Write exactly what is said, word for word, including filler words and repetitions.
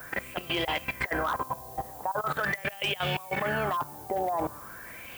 ke sembilan Januari. Kalau saudara yang mau menginap dengan